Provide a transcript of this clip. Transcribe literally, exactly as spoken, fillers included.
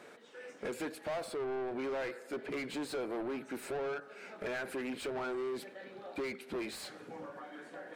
If it's possible, we like the pages of a week before and after each of one of these dates, please.